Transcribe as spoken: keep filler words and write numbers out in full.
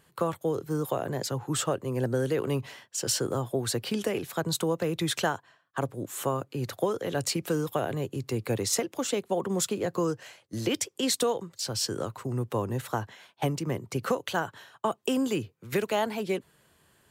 godt råd vedrørende altså husholdning eller madlavning, så sidder Rosa Kildahl fra Den Store Bagdyst klar. Har du brug for et råd eller tip vedrørende et gør-det-selv-projekt, hvor du måske er gået lidt i stå, så sidder Kuno Bonne fra handyman punktum d k klar. Og endelig vil du gerne have hjælp